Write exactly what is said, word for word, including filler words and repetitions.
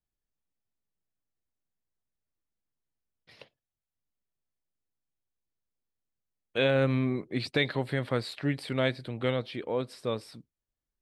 Ähm, ich denke auf jeden Fall Streets United und Gönnergy All-Stars